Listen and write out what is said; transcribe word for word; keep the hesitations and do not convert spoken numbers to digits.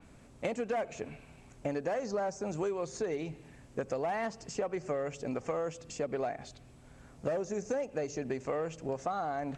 Introduction. In today's lessons we will see that the last shall be first and the first shall be last. Those who think they should be first will find